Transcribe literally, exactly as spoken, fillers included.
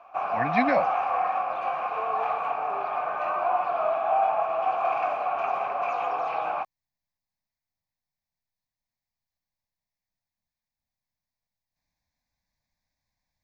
Where did you go?